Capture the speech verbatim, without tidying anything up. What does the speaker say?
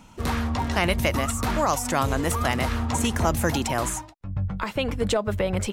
Planet Fitness. We're all strong on this planet. See Club for details. I think the job of being a